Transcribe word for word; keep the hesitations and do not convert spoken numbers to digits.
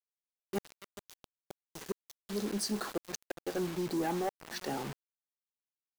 und Synchronsprecherin Lydia Morgenstern.